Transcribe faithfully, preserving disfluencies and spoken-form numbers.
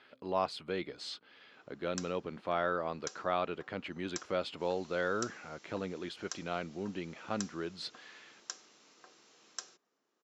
Las Vegas. A gunman opened fire on the crowd at a country music festival there, uh, killing at least fifty-nine, wounding hundreds.